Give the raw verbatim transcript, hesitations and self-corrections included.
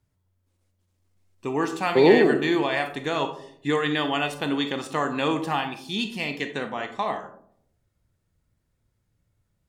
The worst timing Ooh. I ever do, I have to go. You already know, why not spend a week on a star? No time. He can't get there by car.